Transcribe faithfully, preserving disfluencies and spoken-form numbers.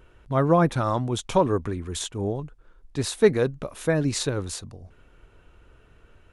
My right arm was tolerably restored, disfigured but fairly serviceable.